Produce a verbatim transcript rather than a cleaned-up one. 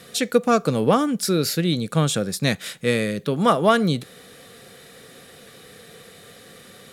ジュラシックパークのワン、ツー、スリーに関してはですね、えーとまあ、ワンに